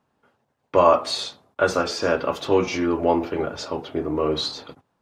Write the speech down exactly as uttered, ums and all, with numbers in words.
But as I said, I've told you the one thing that has helped me the most.